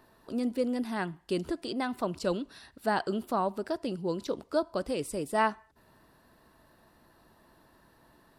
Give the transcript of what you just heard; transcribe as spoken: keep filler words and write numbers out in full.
nhân viên ngân hàng kiến thức kỹ năng phòng chống và ứng phó với các tình huống trộm cướp có thể xảy ra.